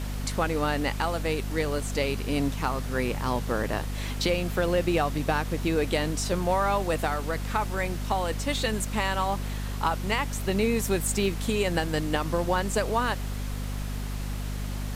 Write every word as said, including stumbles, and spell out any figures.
twenty-one Elevate Real Estate in Calgary, Alberta. Jane for Libby, I'll be back with you again tomorrow with our Recovering Politicians panel. Up next, the news with Steve Key, and then the number ones at one.